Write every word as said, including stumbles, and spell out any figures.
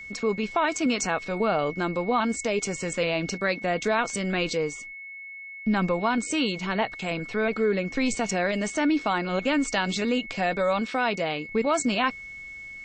will be fighting it out for world number one status as they aim to break their droughts in majors. Number one seed Halep came through a grueling three-setter in the semi-final against Angelique Kerber on Friday, with Wozniacki